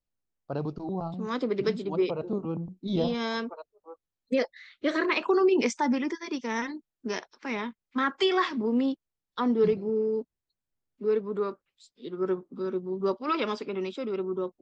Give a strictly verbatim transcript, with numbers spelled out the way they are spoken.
pada butuh uang. Semua tiba-tiba jadi, jadi B U. Pada turun. Iya. Iya. Pada turun. Ya, ya karena ekonomi nggak stabil itu tadi kan, nggak apa ya, matilah bumi tahun dua ribu dua ribu dua puluh ya masuk Indonesia dua ribu dua